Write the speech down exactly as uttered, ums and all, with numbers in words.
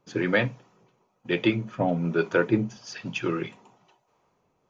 Remains dating from the thirteenth century.